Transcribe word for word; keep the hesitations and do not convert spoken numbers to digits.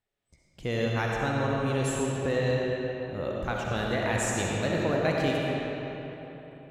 که حتما ما رو میرسوند به پخش کننده اصلی. ولی خب البته